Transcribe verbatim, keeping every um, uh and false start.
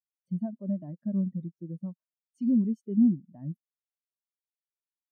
재산권의 날카로운 대립 속에서 지금 우리 시대는 난